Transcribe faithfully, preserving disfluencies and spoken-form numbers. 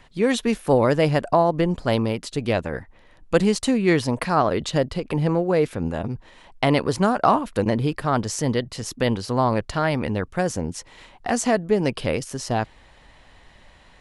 Years before, they had all been playmates together, but his two years in college had taken him away from them, and it was not often that he condescended to spend as long a time in their presence as had been the case this afternoon.